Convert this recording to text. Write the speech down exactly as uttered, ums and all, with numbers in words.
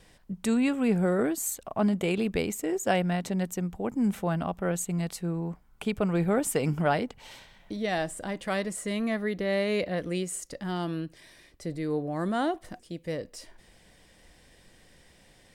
Do you rehearse on a daily basis? I imagine it's important for an opera singer to keep on rehearsing, right? Yes, I try to sing every day, at least um, to do a warm-up, keep it